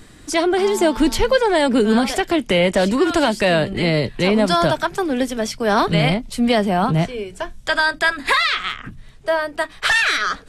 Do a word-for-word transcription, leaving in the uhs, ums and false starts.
이제 한번 해주세요. 아... 그 최고잖아요. 그 음악 시작할 때. 자, 누구부터 갈까요? 네, 레이나부터. 운전하다 깜짝 놀라지 마시고요. 네, 네. 준비하세요. 네. 시작. 따단딴 하! 따단딴 하!